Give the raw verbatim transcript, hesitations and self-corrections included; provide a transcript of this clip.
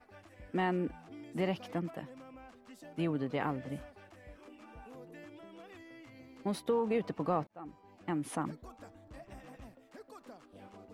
Men det räckte inte. Det gjorde det aldrig. Hon stod ute på gatan, ensam.